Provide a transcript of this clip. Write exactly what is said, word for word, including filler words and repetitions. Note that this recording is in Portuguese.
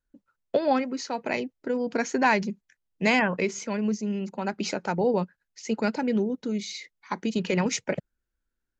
um ônibus só pra ir pro, pra cidade, né? Esse ônibus, em- quando a pista tá boa, cinquenta minutos, rapidinho, que ele é um expresso.